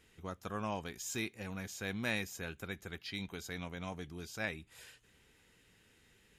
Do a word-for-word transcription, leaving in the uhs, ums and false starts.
quattro nove, se è un sms al tre tre cinque sei nove nove due sei